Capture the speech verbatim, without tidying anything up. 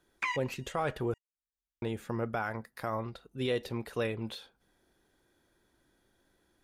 When she tried to withdraw money from her bank account, the A T M claimed